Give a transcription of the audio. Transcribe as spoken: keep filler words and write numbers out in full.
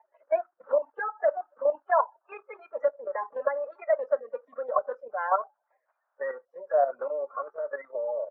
네, 본격적인 본격 일 등이 되셨습니다. 대망의 일 위가 되셨는데 기분이 어떠신가요? 네, 진짜 너무 감사드리고